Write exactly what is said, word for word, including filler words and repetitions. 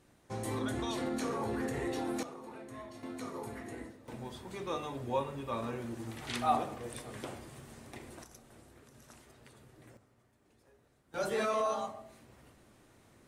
뭐 소개도 안 하고 뭐 하는지도 안 알려주고 아, 네, 죄송합니다. 안녕하세요.